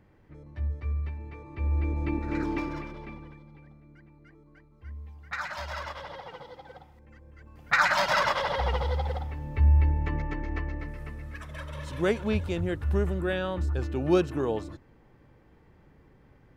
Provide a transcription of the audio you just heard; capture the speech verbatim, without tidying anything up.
It's a great weekend here at the Proving Grounds as the Woods Girls